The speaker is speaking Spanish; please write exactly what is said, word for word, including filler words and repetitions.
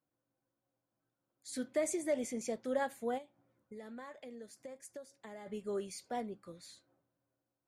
Su tesis de licenciatura fue "La mar en los textos arábigo-hispánicos".